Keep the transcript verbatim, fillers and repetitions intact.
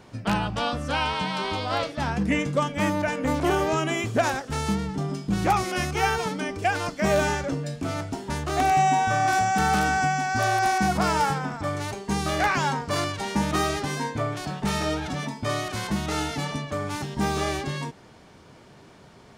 vamos a bailar. Y con esta niña bonita yo me quiero, me quiero quedar. ¡Eva! ¡Ya!